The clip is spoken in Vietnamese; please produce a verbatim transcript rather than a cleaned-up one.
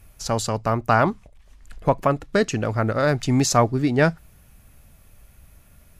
sáu sáu tám tám hoặc fanpage Chuyển động Hà Nội ép em chín mươi sáu quý vị nhé.